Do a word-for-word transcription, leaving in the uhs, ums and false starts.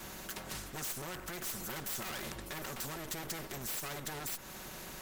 The SmartPicks website, an authoritative insider's